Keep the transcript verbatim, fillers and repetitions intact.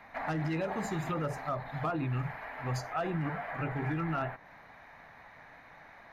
Al llegar con sus flotas a Valinor, los Ainur recurrieron a